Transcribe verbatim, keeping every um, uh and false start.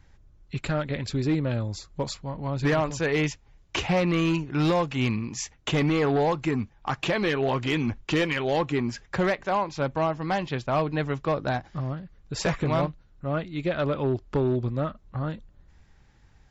he can't get into his emails. What's what? Why is the answer called? Is Kenny Loggins. Kenny Loggin. I Kenny Loggin. Kenny Loggins. Correct answer. Brian from Manchester. I would never have got that. All right. The second, second one, one, right? You get a little bulb and that, right?